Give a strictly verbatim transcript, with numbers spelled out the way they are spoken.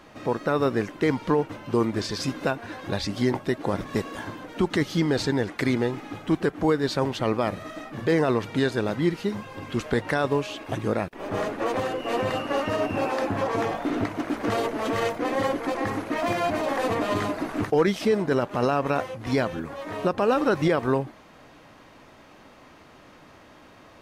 portada del templo donde se cita la siguiente cuarteta: tú que gimes en el crimen, tú te puedes aún salvar. Ven a los pies de la Virgen, tus pecados a llorar. Origen de la palabra diablo. La palabra diablo